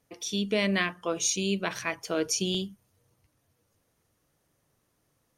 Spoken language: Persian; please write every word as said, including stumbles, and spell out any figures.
ترکیب نقاشی و خطاطی